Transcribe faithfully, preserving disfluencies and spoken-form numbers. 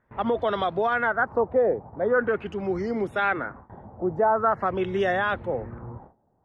Kama uko na mabwana, that's okay. Na hiyo ndio kitu muhimu sana. Kujaza familia yako.